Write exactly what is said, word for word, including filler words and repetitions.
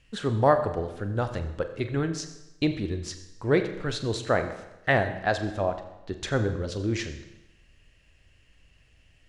was remarkable for nothing but ignorance, impudence, great personal strength, and, as we thought, determined resolution.